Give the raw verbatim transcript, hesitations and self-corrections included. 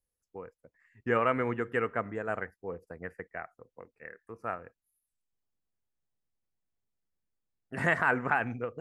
respuesta. Y ahora mismo yo quiero cambiar la respuesta en ese caso, porque tú sabes, al bando.